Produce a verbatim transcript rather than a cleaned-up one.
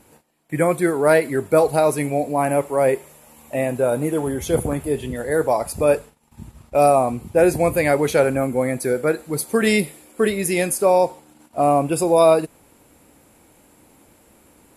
If you don't do it right, your belt housing won't line up right, and uh, neither will your shift linkage and your airbox. But um, that is one thing I wish I'd have known going into it. But it was pretty pretty easy install. Um, just a lot.